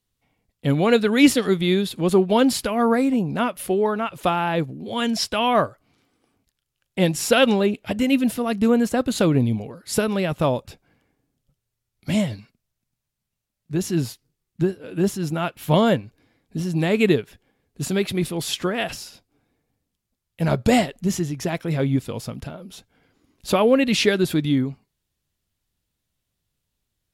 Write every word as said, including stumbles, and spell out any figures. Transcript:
And one of the recent reviews was a one-star rating, not four, not five, one star. And suddenly, I didn't even feel like doing this episode anymore. Suddenly I thought, man, this is this, this is not fun. This is negative. This makes me feel stress. And I bet this is exactly how you feel sometimes. So I wanted to share this with you